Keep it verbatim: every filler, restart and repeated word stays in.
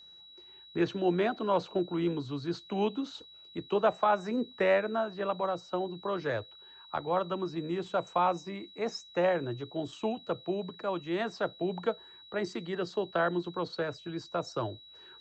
Nesse momento, nós concluímos os estudos e toda a fase interna de elaboração do projeto. Agora damos início à fase externa de consulta pública, audiência pública, para em seguida soltarmos o processo de licitação.